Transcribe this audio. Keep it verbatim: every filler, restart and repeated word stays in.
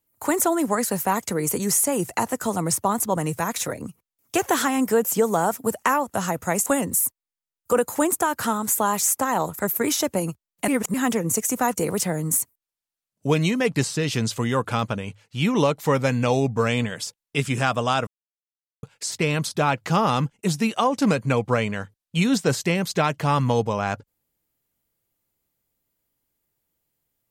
Quince only works with factories that use safe, ethical, and responsible manufacturing. Get the high-end goods you'll love without the high price Quince. Go to quince.com slash style for free shipping and your three sixty-five day returns. When you make decisions for your company, you look for the no-brainers. If you have a lot of Stamps dot com is the ultimate no-brainer. Use the Stamps dot com mobile app